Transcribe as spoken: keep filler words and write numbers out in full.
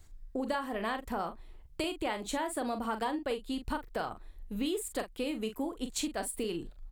उदाहरणार्थ, ते त्यांच्या समभागांपैकी फक्त वीस टक्के विकू इच्छित असतील.